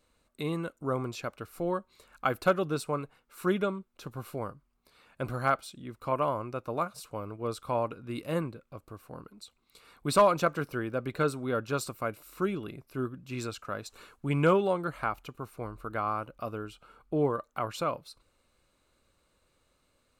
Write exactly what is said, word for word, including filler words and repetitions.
in Romans chapter four. I've titled this one, Freedom to Perform. And perhaps you've caught on that the last one was called The End of Performance. We saw in chapter three that because we are justified freely through Jesus Christ, we no longer have to perform for God, others, or ourselves.